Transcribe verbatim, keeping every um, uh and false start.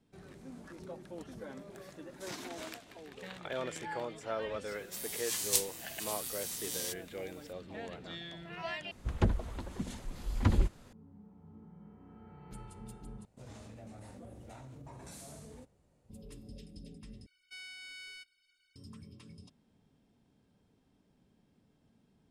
It's got full strength. Did it hurt more when it's colder? I honestly can't tell whether it's the kids or Mark Gretzky that are enjoying themselves more right now.